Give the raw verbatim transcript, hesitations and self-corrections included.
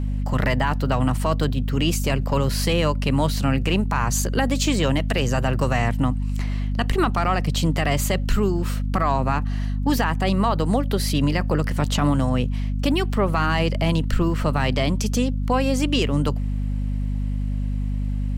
Corredato da una foto di turisti al Colosseo che mostrano il Green Pass, la decisione è presa dal governo. La prima parola che ci interessa è proof, prova, usata in modo molto simile a quello che facciamo noi. Can you provide any proof of identity? Puoi esibire un documento